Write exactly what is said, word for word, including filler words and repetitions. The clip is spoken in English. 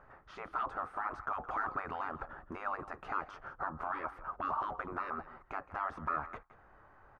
She felt her friends go partly limp, kneeling to catch her breath while helping them get theirs back.